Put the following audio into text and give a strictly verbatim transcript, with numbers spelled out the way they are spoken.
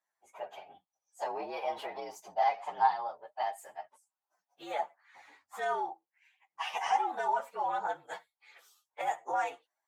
is cooking. So we get introduced back to Nyla with that sentence. Yeah. So, I don't know what's going on. Like,